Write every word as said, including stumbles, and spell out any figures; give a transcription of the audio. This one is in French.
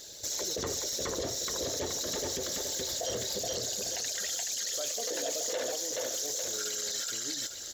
Bah, je pense qu'il n'y a pas de problème. Je pense que, que oui.